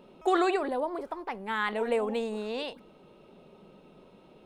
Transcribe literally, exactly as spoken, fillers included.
กูรู้อยู่แล้วว่ามึงจะต้องแต่งงานเร็วๆนี้